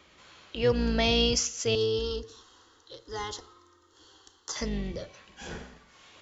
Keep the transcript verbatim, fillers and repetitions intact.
You may say that tender.